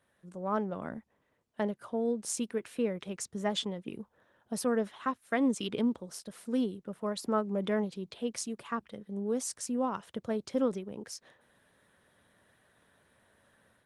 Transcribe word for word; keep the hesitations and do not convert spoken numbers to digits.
of the lawnmower, and a cold, secret fear takes possession of you, a sort of half-frenzied impulse to flee before smug modernity takes you captive and whisks you off to play tiddledywinks